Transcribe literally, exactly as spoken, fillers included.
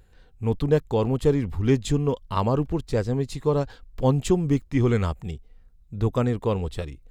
নতুন এক কর্মচারীর ভুলের জন্য আমার উপর চেঁচামেচি করা পঞ্চম ব্যক্তি হলেন আপনি। দোকানের কর্মচারী